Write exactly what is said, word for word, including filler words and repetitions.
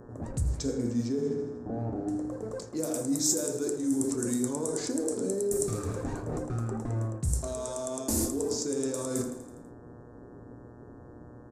Techno D J. Yeah, and he said that you were pretty hot shit, babe. Uh, let's say I